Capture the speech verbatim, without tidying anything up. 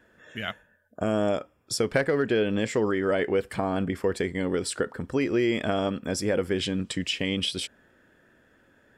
Yeah. Uh, so Peckover did an initial rewrite with Kahn before taking over the script completely, um, as he had a vision to change the sh-